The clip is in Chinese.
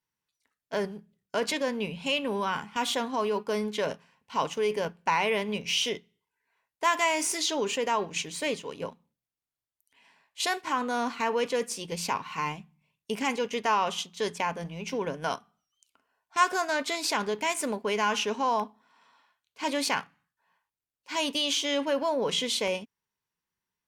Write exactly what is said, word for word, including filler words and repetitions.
而而这个女黑奴啊，她身后又跟着跑出了一个白人女士，大概四十五岁到五十岁左右，身旁呢还围着几个小孩，一看就知道是这家的女主人了。哈克呢正想着该怎么回答的时候，他就想，他一定是会问我是谁，